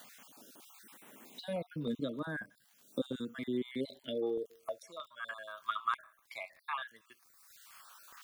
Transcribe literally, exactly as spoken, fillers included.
ใช่มันเหมือนกับว่าเออไปเอาเอาเชือกมามามัดแขนข้างหนึ่ง